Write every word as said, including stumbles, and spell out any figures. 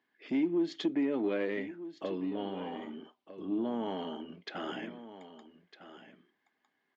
He was to be away a long, long time.